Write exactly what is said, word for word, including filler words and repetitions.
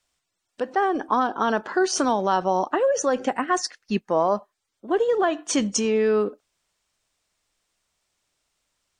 But then on, on a personal level, I always like to ask people, what do you like to do